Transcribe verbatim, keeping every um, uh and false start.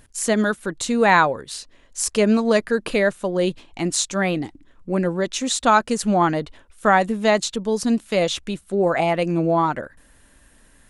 Simmer for two hours. Skim the liquor carefully and strain it. When a richer stock is wanted, fry the vegetables and fish before adding the water.